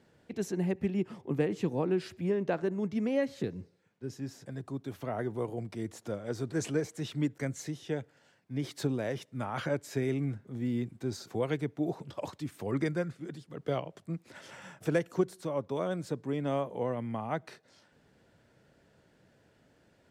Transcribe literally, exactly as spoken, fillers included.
geht es in Happily und welche Rolle spielen darin nun die Märchen? Das ist eine gute Frage, worum geht es da? Also das lässt sich mit ganz sicher nicht so leicht nacherzählen wie das vorige Buch und auch die folgenden, würde ich mal behaupten. Vielleicht kurz zur Autorin Sabrina Oramag.